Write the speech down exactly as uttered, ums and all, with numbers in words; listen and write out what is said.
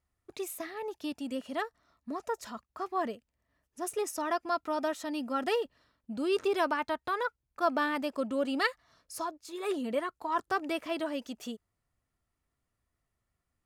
एउटी सानी केटी देखेर म त छक्क परेँ जसले सडकमा प्रदर्शनी गर्दै दुईतिरबाट टनक्क बाँधेको डोरीमा सजिलै हिँडेर करतब देखाइरहेकी थिई।